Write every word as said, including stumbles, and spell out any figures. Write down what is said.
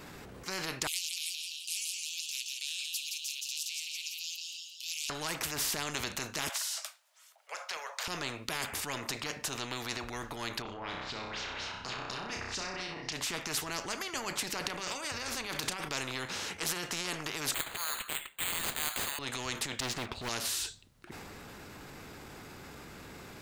I like the sound of it, that that's what they were coming back from to get to the movie that we're going to watch. So I'm excited to check this one out. Let me know what you thought down below. Oh yeah, the other thing I have to talk about in here is that at the end it was absolutely going to Disney Plus